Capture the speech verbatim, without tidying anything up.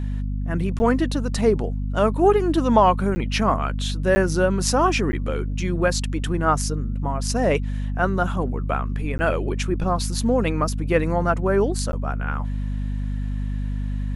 And he pointed to the table. "According to the Marconi chart, there's a Messagerie boat due west between us and Marseille, and the homeward-bound P and O, which we passed this morning, must be getting on that way also by now."